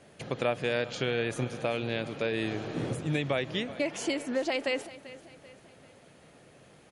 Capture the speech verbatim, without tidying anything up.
Potrafię, czy jestem totalnie tutaj z innej bajki? Jak się jest wyżej, to jest